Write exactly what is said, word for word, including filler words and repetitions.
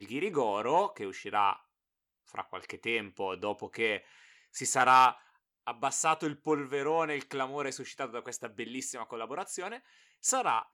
il Ghirigoro, che uscirà fra qualche tempo, dopo che si sarà abbassato il polverone, il clamore suscitato da questa bellissima collaborazione, sarà